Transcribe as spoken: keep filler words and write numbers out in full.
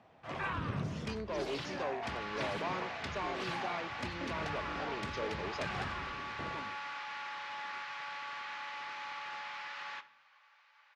邊個會知道銅鑼灣渣甸街邊間雲吞麵最好食？